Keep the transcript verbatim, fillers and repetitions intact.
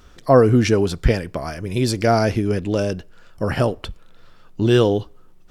Araujo was a panic buy. I mean, he's a guy who had led or helped Lille